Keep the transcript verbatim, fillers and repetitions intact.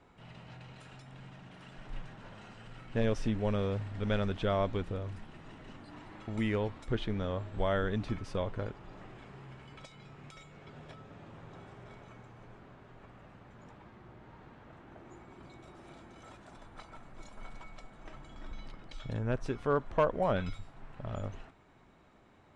Now you'll see one of the men on the job with a wheel pushing the wire into the saw cut. And that's it for part one. Uh,